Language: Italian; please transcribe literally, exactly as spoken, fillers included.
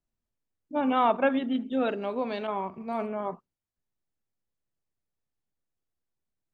No, no, proprio di giorno, come no? No, no.